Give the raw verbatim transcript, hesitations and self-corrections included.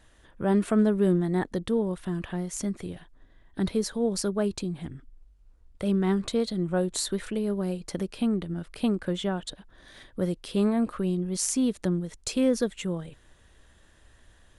ran from the room and at the door found Hyacinthia, and his horse awaiting him. They mounted and rode swiftly away to the kingdom of King Kojata, where the king and queen received them with tears of joy.